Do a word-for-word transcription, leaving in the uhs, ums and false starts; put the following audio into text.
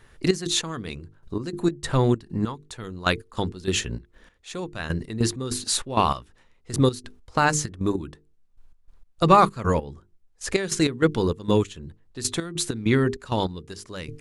It is a charming, liquid-toned, nocturne-like composition, Chopin in his most suave, his most placid mood. A barcarolle, scarcely a ripple of emotion, disturbs the mirrored calm of this lake.